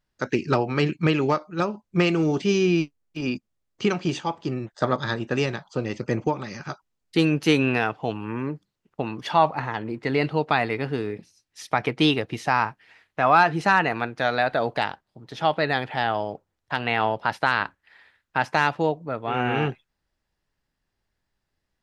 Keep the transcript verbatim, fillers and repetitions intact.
ปกติเราไม่ไม่รู้ว่าแล้วเมนูที่ที่น้องพีชอบกินสำหรับอาหารอิตาเลียนอ่ะส่วนใหญ่จะเป็นพวกไหนอะครับจริงๆอ่ะผมผมชอบอาหารอิตาเลียนทั่วไปเลยก็คือสปาเกตตี้กับพิซซ่าแต่ว่าพิซซ่าเนี่ยมันจะแล้วแต่โอกาสผมจะชอบไปทางแถวทางแนวพาสต้าพาสต้าพวกแบบอืว่าม